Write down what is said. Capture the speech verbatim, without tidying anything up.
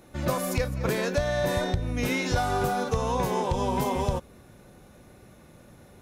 Siempre de mi lado.